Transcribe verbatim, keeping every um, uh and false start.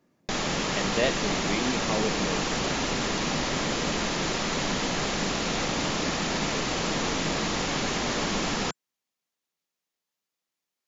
And that is really how it looks.